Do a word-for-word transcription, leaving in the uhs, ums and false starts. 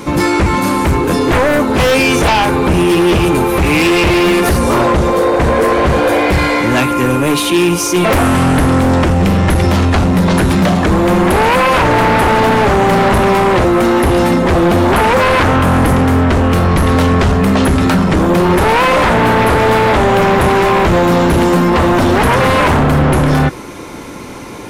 Always happy in your face, like the way she sings.